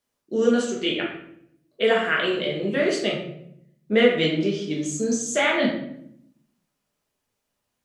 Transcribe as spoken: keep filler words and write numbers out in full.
uden at studere? Eller har I en anden løsning? Med venlig hilsen, Sanne.